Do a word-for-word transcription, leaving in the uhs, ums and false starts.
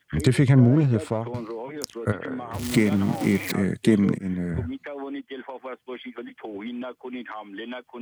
Det fik han mulighed for øh, gennem, et, øh, gennem en... Øh,